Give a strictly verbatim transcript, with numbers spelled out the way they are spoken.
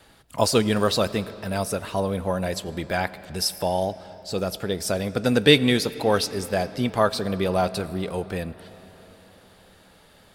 Also, Universal, I think, announced that Halloween Horror Nights will be back this fall, so that's pretty exciting. But then the big news, of course, is that theme parks are going to be allowed to reopen